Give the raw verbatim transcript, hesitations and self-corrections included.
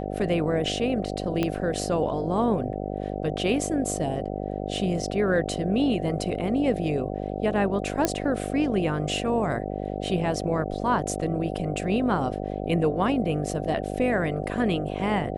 for they were ashamed to leave her so alone. But Jason said, "She is dearer to me than to any of you, yet I will trust her freely on shore. She has more plots than we can dream of in the windings of that fair and cunning head."